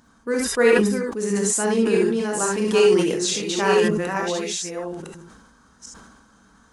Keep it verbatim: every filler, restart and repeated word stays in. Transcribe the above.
Ruth Fraser was in a sunny mood, laughing gaily as she chatted with that boy.